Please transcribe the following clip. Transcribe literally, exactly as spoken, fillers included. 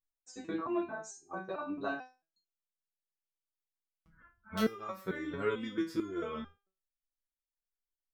Herzlich willkommen heißen heute am Live. Hallo Raphael, hallo liebe Zuhörer.